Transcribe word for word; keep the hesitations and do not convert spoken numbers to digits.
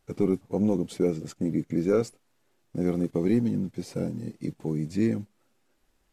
который во многом связан с книгой «Экклезиаст», наверное, и по времени написания, и по идеям.